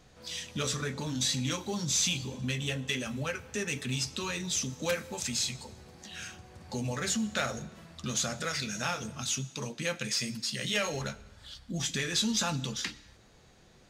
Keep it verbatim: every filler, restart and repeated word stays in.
los reconcilió consigo mediante la muerte de Cristo en su cuerpo físico. Como resultado, los ha trasladado a su propia presencia y ahora ustedes son santos.